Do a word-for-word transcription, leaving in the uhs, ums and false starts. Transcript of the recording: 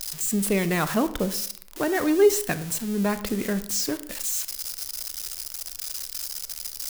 Since they are now helpless, why not release them and send them back to the Earth's surface?